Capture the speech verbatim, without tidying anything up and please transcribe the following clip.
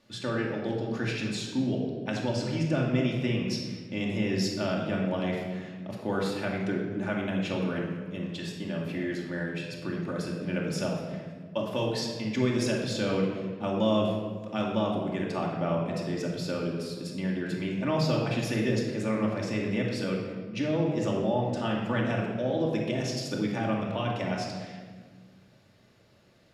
started a local Christian school as well. So he's done many things in his uh, young life. Of course, having th- having nine children in just, you know, a few years of marriage is pretty impressive in and of itself. But folks, enjoy this episode. I love I love what we get to talk about in today's episode. It's, it's near and dear to me. And also, I should say this, because I don't know if I say it in the episode, Joe is a longtime friend. Out of all of the guests that we've had on the podcast,